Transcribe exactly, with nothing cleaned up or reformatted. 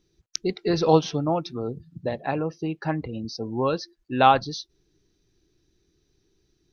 It is also notable that Alofi contains the world's largest